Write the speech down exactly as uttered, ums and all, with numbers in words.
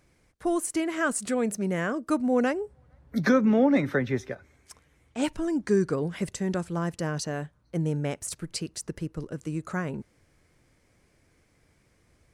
Paul Stenhouse joins me now. Good morning. Good morning, Francesca. Apple and Google have turned off live data in their maps to protect the people of the Ukraine.